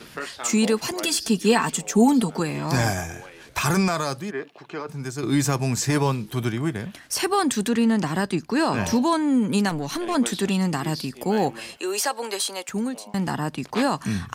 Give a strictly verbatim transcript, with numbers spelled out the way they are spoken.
주의를 환기시키기에 아주 좋은 도구예요. 네. 다른 나라도 이래? 국회 같은 데서 의사봉 세 번 두드리고 이래요? 세 번 두드리는 나라도 있고요. 네. 두 번이나 뭐 한 번 두드리는 나라도 있고 의사봉 대신에 종을 치는 나라도 있고요. 음.